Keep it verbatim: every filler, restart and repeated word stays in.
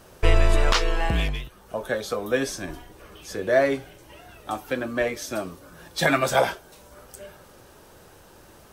Okay, so listen. Today, I'm finna make some chana masala.